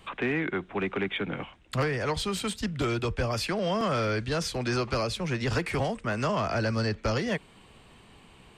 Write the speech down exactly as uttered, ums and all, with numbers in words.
pour les collectionneurs. Oui, alors ce, ce type de, d'opérations, hein, euh, eh bien, ce sont des opérations, j'ai dit, récurrentes maintenant à la Monnaie de Paris.